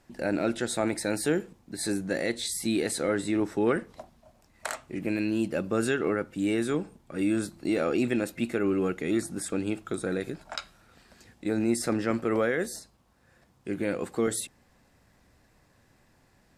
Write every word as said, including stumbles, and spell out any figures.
an ultrasonic sensor. This is the H C S R zero four. You're gonna need a buzzer or a piezo. I used, yeah, or even a speaker will work. I used this one here because I like it. You'll need some jumper wires. You're gonna, of course,